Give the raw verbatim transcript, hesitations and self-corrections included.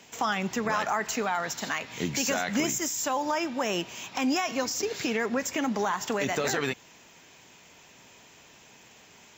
fine throughout right. our two hours tonight. Exactly. Because this is so lightweight, and yet you'll see, Peter, it's going to blast away it that does nerve. Everything.